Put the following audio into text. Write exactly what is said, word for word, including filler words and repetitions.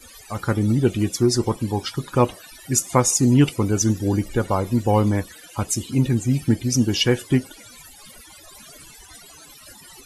Akademie der Diözese Rottenburg-Stuttgart ist fasziniert von der Symbolik der beiden Bäume, hat sich intensiv mit diesen beschäftigt